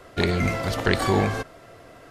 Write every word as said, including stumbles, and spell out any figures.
Dude, that's pretty cool.